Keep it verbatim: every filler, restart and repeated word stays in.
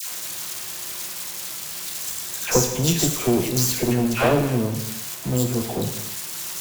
Как музыку, инструментальную музыку.